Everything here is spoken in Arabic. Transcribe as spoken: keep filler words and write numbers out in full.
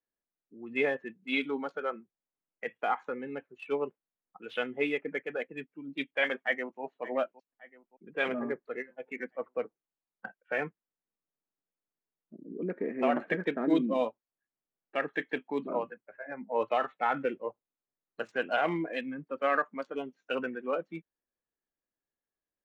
ودي هتدّي له مثلًا حتّة أحسن منّك في الشغل، علشان هي كده، كده أكيد الtool دي بتعمل حاجة بتوفّر وقت، بتعمل حاجة آه. بطريقة accurate أكتر، أ فاهم؟ باقول لك هي تعرف محتاجة تكتب كود تتعلم. آه، تعرف تكتب كود آه، آه. تبقى فاهم آه، تعرف تعدّل آه، بس الأهم إن أنت تعرف مثلًا تستخدم دلوقتي